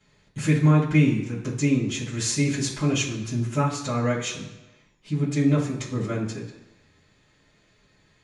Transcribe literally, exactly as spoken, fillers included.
If it might be that the Dean should receive his punishment in that direction, he would do nothing to prevent it.